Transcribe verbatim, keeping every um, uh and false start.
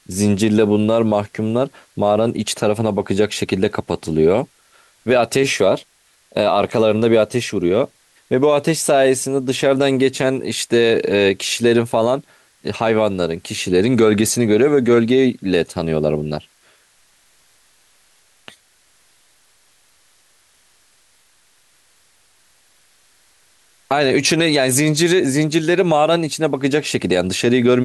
Zincirle bunlar mahkumlar mağaranın iç tarafına bakacak şekilde kapatılıyor. Ve ateş var. E, arkalarında bir ateş vuruyor. Ve bu ateş sayesinde dışarıdan geçen işte e, kişilerin falan e, hayvanların, kişilerin gölgesini görüyor ve gölgeyle tanıyorlar bunlar. Aynen üçünü yani zinciri zincirleri mağaranın içine bakacak şekilde yani dışarıyı görmüyor.